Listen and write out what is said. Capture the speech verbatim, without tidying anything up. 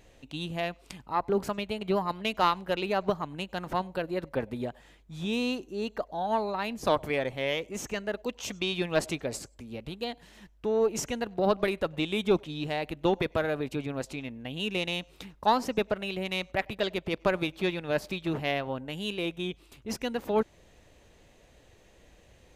की है। आप लोग समझते हैं कि जो हमने काम कर लिया, अब हमने कंफर्म कर दिया तो कर दिया। ये एक ऑनलाइन सॉफ्टवेयर है, इसके अंदर कुछ भी यूनिवर्सिटी कर सकती है, ठीक है। तो इसके अंदर बहुत बड़ी तब्दीली जो की है कि दो पेपर वर्चुअल यूनिवर्सिटी ने नहीं लेने। कौन से पेपर नहीं लेने? प्रैक्टिकल के पेपर वर्चुअल यूनिवर्सिटी जो है वो नहीं लेगी। इसके अंदर फोर्थ